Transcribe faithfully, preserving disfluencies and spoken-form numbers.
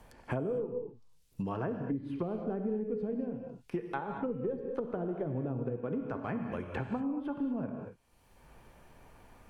Hello, मलाई विश्वास लागिरहेको छैन कि आफ्नो व्यस्त तालिका हुँदा हुँदै पनि तपाईँ बैठकमा आउन सक्नुभयो।